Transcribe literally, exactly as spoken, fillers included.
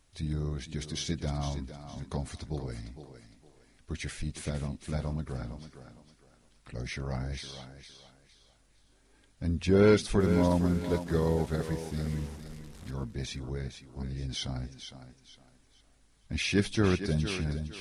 to use just to sit down in a comfortable way. Put your feet flat on, flat on the ground. Close your eyes. And just for the moment, let go of everything you're busy with on the inside. And shift your attention